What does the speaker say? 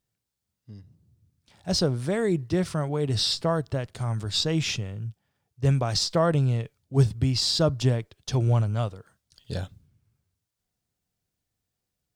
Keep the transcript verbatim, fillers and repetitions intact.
Hmm. That's a very different way to start that conversation than by starting it with be subject to one another. Yeah.